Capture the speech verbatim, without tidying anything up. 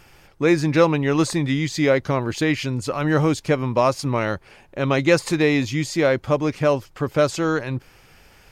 Ladies and gentlemen, you're listening to U C I Conversations. I'm your host, Kevin Bossenmeyer, and my guest today is U C I Public Health Professor and